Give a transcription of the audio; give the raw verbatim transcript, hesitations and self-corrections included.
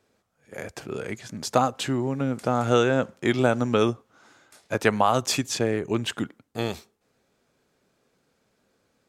ja, det ved jeg ikke, sådan start tyverne, der havde jeg et eller andet med, at jeg meget tit sagde undskyld. Mm.